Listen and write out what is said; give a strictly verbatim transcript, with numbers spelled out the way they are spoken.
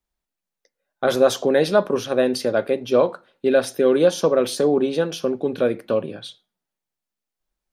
Es desconeix la procedència d'aquest joc i les teories sobre el seu origen són contradictòries.